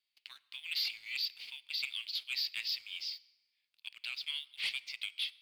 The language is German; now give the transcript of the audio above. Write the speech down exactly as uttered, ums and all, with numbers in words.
Part-Bonus-Series focusing on Swiss S M Es. Aber das mal auf Schweizerdeutsch.